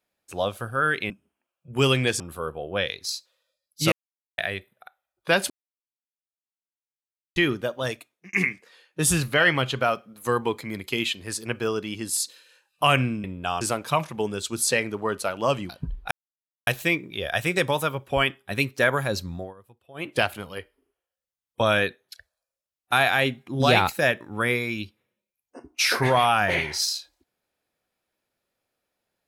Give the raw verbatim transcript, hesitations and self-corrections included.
love for her in willingness in verbal ways. So yeah, I that's too that like this is very much about verbal communication, his inability, his un his uncomfortableness with saying the words "I love you." I, I think yeah, I think they both have a point. I think Deborah has more of a point, definitely, but I, I like yeah. that Ray tries